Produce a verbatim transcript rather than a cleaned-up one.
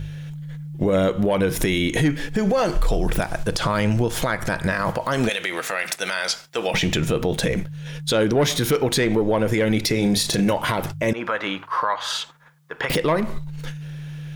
were one of the who who weren't called that at the time. We'll flag that now, but I'm going to be referring to them as the Washington football team. So the Washington football team were one of the only teams to not have anybody cross the picket line.